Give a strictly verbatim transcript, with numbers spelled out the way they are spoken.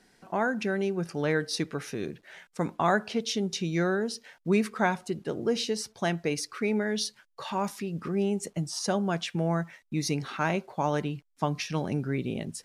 Our journey with Laird Superfood. From our kitchen to yours, we've crafted delicious plant-based creamers, coffee, greens, and so much more using high-quality functional ingredients.